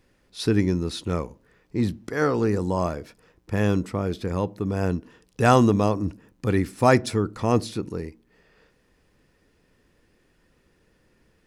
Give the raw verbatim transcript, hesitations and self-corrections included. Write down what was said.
sitting in the snow. He's barely alive. Pan tries to help the man down the mountain, but he fights her constantly.